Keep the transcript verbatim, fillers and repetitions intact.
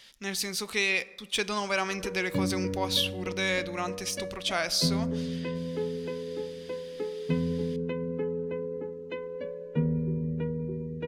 nel senso che succedono veramente delle cose un po' assurde durante sto processo.